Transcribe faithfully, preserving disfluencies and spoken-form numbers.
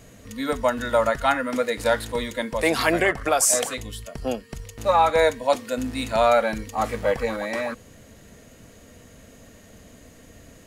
We were bundled out. I can't remember the exact score. You can possibly think one hundred plus. ऐसे ही कुछ था. तो आ गए बहुत गंदी हार and आके बैठे हुए हैं.